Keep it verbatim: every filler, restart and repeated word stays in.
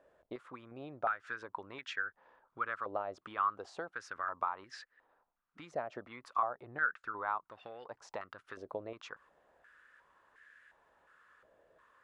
If we mean by physical nature whatever lies beyond the surface of our bodies, these attributes are inert throughout the whole extent of physical nature.